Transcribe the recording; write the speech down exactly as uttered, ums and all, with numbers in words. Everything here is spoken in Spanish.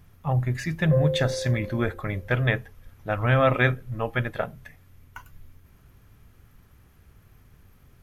Aunque existen muchas similitudes con Internet, la nueva red no penetrante